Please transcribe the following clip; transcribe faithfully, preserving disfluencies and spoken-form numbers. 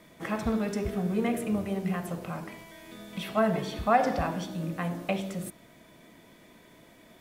Katrin Rötig von Remax Immobilien im Herzogpark. Ich freue mich, heute darf ich Ihnen ein echtes